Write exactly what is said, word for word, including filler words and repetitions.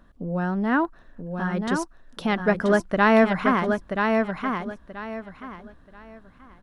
Well now, well I now, just can't I recollect that I ever had. Recollect that I ever had. That I ever had.